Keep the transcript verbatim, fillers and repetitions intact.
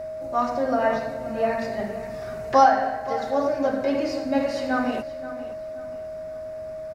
lost their lives in the accident. But this wasn't the biggest mega tsunami